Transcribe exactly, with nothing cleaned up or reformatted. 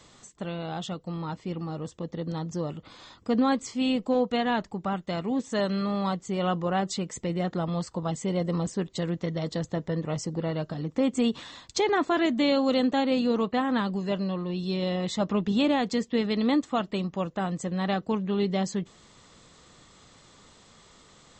așa cum afirmă Rospotrebnadzor, că nu ați fi cooperat cu partea rusă, nu ați elaborat și expediat la Moscova seria de măsuri cerute de aceasta pentru asigurarea calității. Ce, în afară de orientarea europeană a guvernului și apropierea acestui eveniment foarte important, semnarea acordului de asociere